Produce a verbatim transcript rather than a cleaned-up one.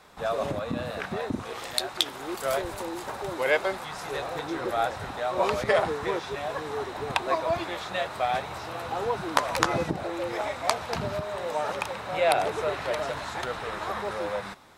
Galloway, yeah. Right. What happened? You see that picture of Oscar Galloway? Yeah. Fishnet, like a fishnet body. Yeah, it sounds like some stripper or some girl.